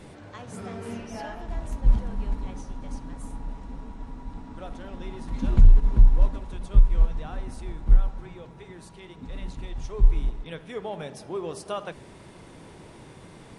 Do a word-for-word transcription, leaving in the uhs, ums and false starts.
Good afternoon, ladies and gentlemen. Welcome to Tokyo and the I S U Grand Prix of Figure Skating N H K Trophy. In a few moments, we will start the